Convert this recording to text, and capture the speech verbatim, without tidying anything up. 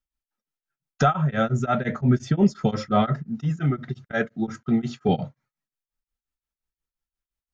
Daher sah der Kommissionsvorschlag diese Möglichkeit ursprünglich vor.